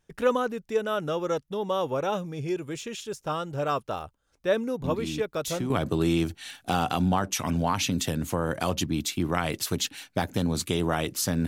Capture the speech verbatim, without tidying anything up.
વિક્રમાદિત્યના નવરત્નોમાં વરાહમિહિર વિશિષ્ટ સ્થાન ધરાવતા, તેમનું ભવિષ્ય કથન, I believe, uh, a march on Washington for L G B T rights, which back then was gay rights, and